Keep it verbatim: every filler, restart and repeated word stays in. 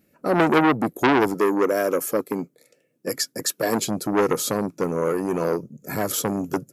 I mean, it would be cool if they would add a fucking ex- expansion to it or something, or, you know, have some